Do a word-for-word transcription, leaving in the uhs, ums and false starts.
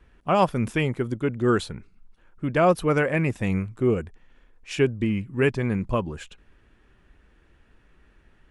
I often think of the good Gerson, who doubts whether anything good should be written and published.